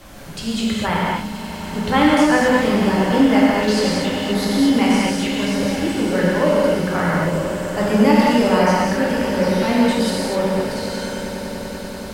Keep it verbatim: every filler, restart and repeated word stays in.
Strategic plan. The plan was underpinned by in-depth research whose key message was that people were loyal to the carnival, but did not realize the critical and financial support